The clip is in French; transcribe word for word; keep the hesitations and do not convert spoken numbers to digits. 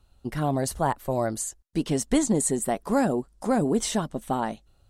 commerce platforms. Because businesses that grow, grow with Shopify.